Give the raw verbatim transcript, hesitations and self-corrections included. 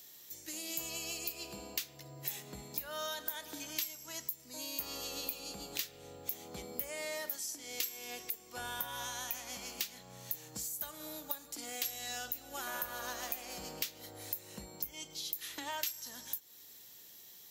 You're not here with me. You never said goodbye. Someone tell me why. Did you have to